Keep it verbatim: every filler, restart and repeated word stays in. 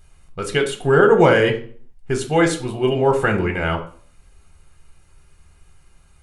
Let's get squared away. His voice was a little more friendly now.